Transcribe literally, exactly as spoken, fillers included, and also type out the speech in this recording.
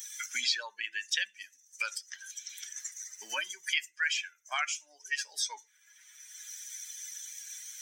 we shall be the champion. But when you give pressure, Arsenal is also